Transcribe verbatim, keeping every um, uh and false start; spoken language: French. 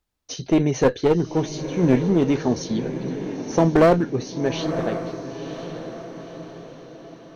La cité messapienne constitue une ligne défensive, semblable aux symachies grecques.